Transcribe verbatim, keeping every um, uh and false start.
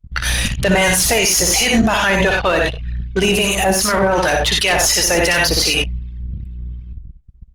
The man's face is hidden behind a hood, leaving Esmeralda to guess his identity.